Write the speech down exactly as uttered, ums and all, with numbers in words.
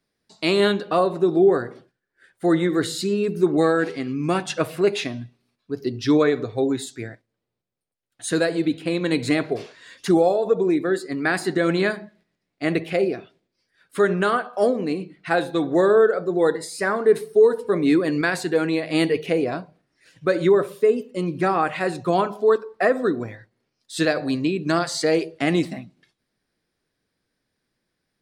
and of the Lord, for you received the word in much affliction with the joy of the Holy Spirit, so that you became an example to all the believers in Macedonia and Achaia. For not only has the word of the Lord sounded forth from you in Macedonia and Achaia, but your faith in God has gone forth everywhere, so that we need not say anything.